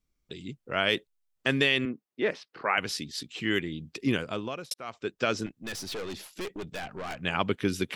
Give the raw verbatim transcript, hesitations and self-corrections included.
right? And then, yes, privacy, security, you know, a lot of stuff that doesn't necessarily fit with that right now because the